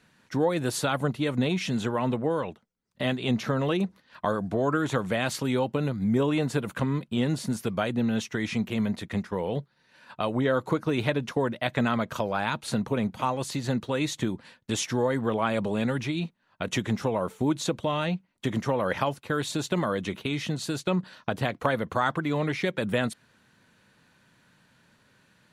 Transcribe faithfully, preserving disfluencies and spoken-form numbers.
destroy the sovereignty of nations around the world. And internally, our borders are vastly open, millions that have come in since the Biden administration came into control. Uh, we are quickly headed toward economic collapse and putting policies in place to destroy reliable energy, uh, to control our food supply, to control our health care system, our education system, attack private property ownership, advance